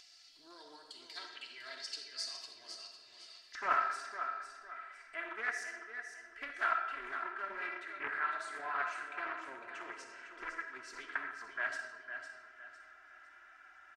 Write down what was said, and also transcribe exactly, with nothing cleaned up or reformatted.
We're a working company here. I just took this off of one of the trucks. trucks. And this, this pickup tube will go into your house wash or chemical of choice, typically speaking for best, for best.